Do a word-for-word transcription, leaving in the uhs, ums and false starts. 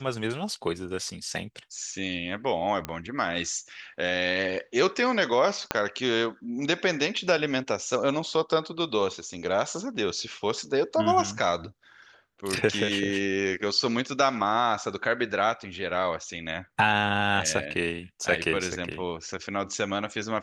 as mesmas coisas, assim, sempre. Sim, é bom, é bom demais. É, eu tenho um negócio, cara, que eu- independente da alimentação, eu não sou tanto do doce, assim, graças a Deus. Se fosse, daí eu tava Uhum. lascado. Porque eu sou muito da massa, do carboidrato em geral, assim, né? Ah, saquei, Aí, saquei, por saquei. exemplo, esse final de semana eu fiz uma